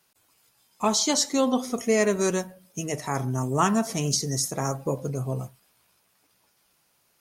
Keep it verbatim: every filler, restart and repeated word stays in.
As hja skuldich ferklearre wurde, hinget harren in lange finzenisstraf boppe de holle.